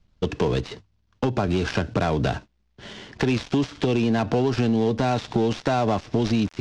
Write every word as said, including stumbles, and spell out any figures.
Odpoveď. Opak je však pravda. Kristus, ktorý na položenú otázku ostáva v pozícii